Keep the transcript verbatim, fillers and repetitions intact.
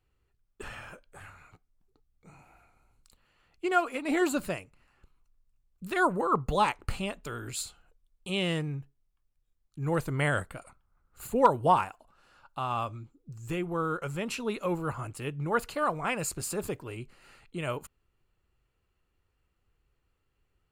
You know, and here's the thing. There were Black Panthers in North America for a while. Um, they were eventually overhunted. North Carolina specifically, you know,